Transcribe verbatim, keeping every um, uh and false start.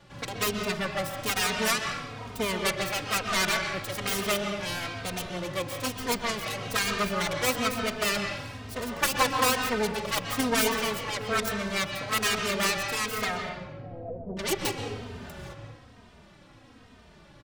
Things of a skin outlet to represent that product, which is amazing. Um, they make really good street sweepers, and John does a lot of business with them. So it was a pretty good fit, so we had two races, got fortunate enough to run out here last year, so uh, it's a repeat.